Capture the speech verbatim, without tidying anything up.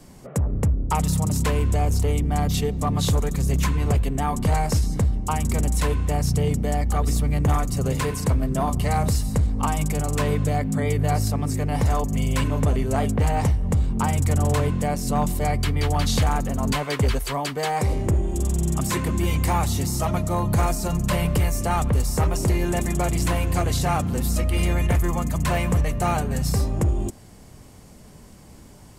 I just wanna stay bad, stay mad, chip on my shoulder cause they treat me like an outcast. I ain't gonna take that, stay back, I'll be swinging on till the hits come in all caps. I ain't gonna lay back, pray that someone's gonna help me, ain't nobody like that. I ain't gonna wait, that's all fact, give me one shot and I'll never get the throne back. I'm sick of being cautious, I'ma go cause something, can't stop this. I'ma steal everybody's lane, call it shoplift. Sick of hearing everyone complain when they thoughtless.